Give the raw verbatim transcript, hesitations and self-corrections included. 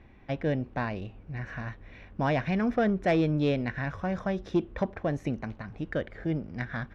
เกินไปนะคะหมออยากให้น้องเฟิร์นใจเย็นๆนะคะค่อยๆ คิดทบทวนสิ่งต่างๆที่เกิดขึ้นนะคะ